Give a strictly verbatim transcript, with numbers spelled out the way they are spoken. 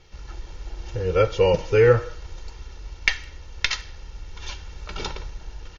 Okay, that's off there.